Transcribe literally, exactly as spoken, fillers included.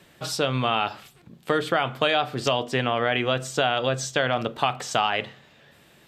Some uh, first round playoff results in already. Let's uh, let's start on the puck side.